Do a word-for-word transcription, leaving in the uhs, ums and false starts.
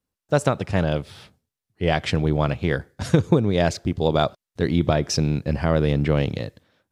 That's not the kind of reaction we want to hear when we ask people about their e-bikes and, and how are they enjoying it.